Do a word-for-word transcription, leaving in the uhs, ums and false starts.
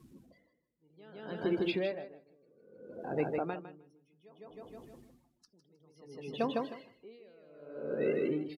intellectuel avec, avec pas mal de étudiants. Et, euh, et